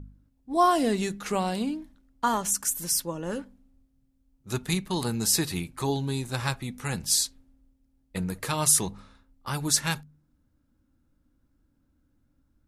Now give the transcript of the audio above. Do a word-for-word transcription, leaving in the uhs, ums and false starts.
"Why are you crying?" asks the swallow. "The people in the city call me the Happy Prince. In the castle, I was happy."